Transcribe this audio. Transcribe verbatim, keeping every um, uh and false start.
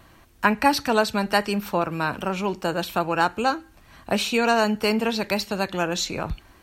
En cas que l'esmentat informe resulte desfavorable, així haurà d'entendre's aquesta declaració.